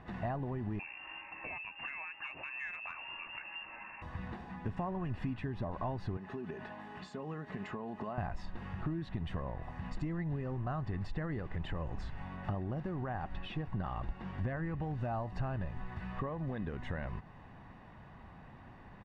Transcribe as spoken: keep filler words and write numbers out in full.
alloy wheel. The following features are also included: solar control glass, cruise control, steering wheel mounted stereo controls, a leather-wrapped shift knob, variable valve timing, chrome window trim,